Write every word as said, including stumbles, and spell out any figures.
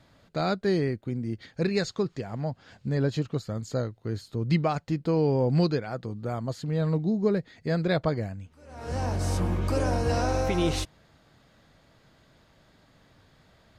e quindi riascoltiamo nella circostanza questo dibattito moderato da Massimiliano Gugole e Andrea Pagani. Finisce.